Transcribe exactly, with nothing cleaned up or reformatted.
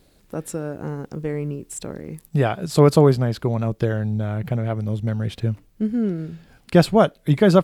That's a, a very neat story. Yeah. So it's always nice going out there and uh, kind of having those memories too. Mm-hmm. Guess what? Are you guys up